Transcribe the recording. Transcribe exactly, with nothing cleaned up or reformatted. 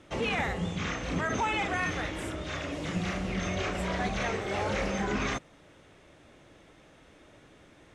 Here, for a point of reference.